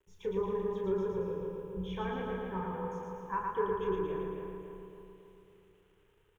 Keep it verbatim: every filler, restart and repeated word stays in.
to Romans Rosalie in Charlotte McDonald's After Julia.